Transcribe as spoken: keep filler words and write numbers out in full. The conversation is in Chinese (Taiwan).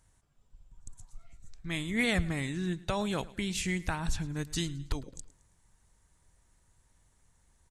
每月每日都有必须达成的进度